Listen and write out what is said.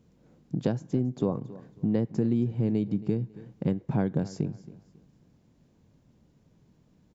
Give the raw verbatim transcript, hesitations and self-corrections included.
Justin Zhuang, Natalie Hennedige and Parga Singh